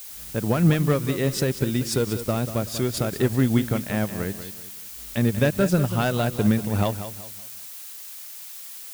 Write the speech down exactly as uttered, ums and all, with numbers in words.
that one member of the S A Police Service dies by suicide every week on average, and if that doesn't highlight the mental health